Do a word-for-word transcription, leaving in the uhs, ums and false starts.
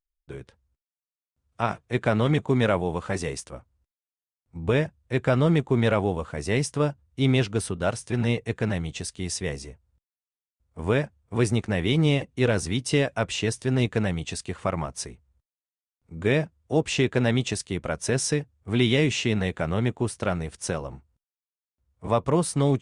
А. Экономику мирового хозяйства. Б. Экономику мирового хозяйства и межгосударственные экономические связи. В. Возникновение и развитие общественно-экономических формаций. Г. Общеэкономические процессы, влияющие на экономику страны в целом. Вопрос научный.